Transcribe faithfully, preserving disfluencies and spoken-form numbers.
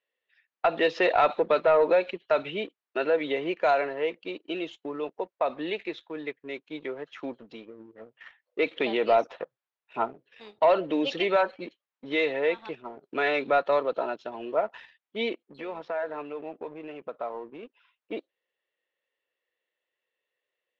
अब जैसे आपको पता होगा कि तभी मतलब यही कारण है कि इन स्कूलों को पब्लिक स्कूल लिखने की जो है छूट दी गई है। एक तो ये बात है। हाँ, और दूसरी बात ये है कि हाँ, मैं एक बात और बताना चाहूंगा कि जो शायद हम लोगों को भी नहीं पता होगी कि